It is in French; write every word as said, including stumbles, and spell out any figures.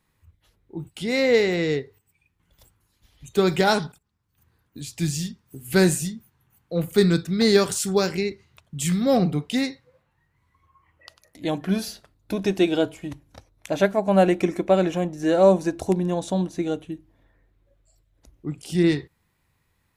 Ok. Je te regarde. Je te dis, vas-y, on fait notre meilleure soirée du monde, ok? Et en plus, tout était gratuit. À chaque fois qu'on allait quelque part, les gens ils disaient, oh, vous êtes trop mignons ensemble, c'est gratuit. Ok.